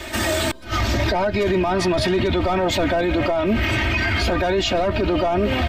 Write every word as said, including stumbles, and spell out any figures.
कहा कि यदि मांस मछली की दुकान और सरकारी दुकान सरकारी शराब की दुकान